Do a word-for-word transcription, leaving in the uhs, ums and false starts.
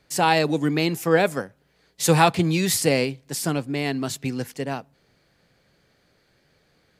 Messiah will remain forever. So how can you say the Son of Man must be lifted up?